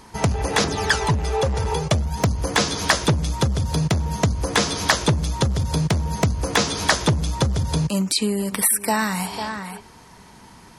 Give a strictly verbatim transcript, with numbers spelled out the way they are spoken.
Into the sky.